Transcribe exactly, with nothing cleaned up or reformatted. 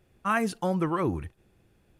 Eyes on the road.